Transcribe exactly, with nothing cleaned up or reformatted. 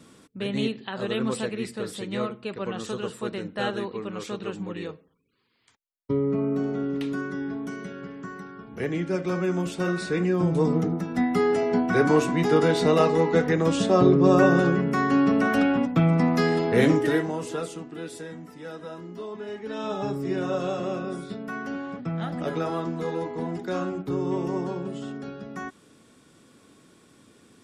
Venid, adoremos a Cristo el Señor, que por nosotros fue tentado y por nosotros murió. Venid, aclamemos al Señor, demos vítores a la roca que nos salva. Entremos a su presencia dándole gracias, aclamándolo con cantos.